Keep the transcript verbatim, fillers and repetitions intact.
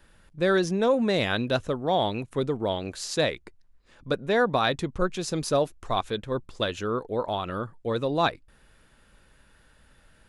There is no man doth a wrong for the wrong's sake, but thereby to purchase himself profit or pleasure or honor or the like.